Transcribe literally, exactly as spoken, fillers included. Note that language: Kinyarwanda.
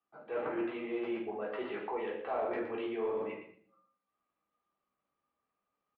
W D R mu mategeko yatawe muri yombi